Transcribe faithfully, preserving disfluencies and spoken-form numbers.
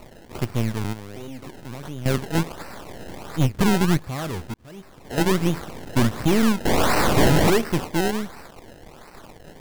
gefunden. Und was ich halt echt, ich bin ein bisschen schade. Ich fand eigentlich den Film, den ersten Film,